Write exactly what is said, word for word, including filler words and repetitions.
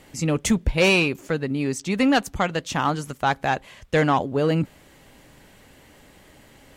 you know, to pay for the news. Do you think that's part of the challenge, is the fact that they're not willing?